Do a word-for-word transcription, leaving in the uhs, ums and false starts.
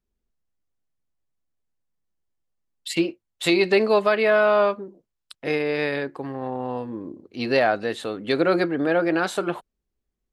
Sí, sí, tengo varias eh, como ideas de eso. Yo creo que primero que nada son los